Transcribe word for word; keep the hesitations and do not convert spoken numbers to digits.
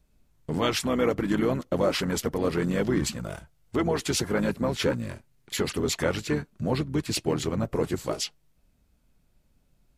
Ваш номер определен, ваше местоположение выяснено. Вы можете сохранять молчание. Все, что вы скажете, может быть использовано против вас.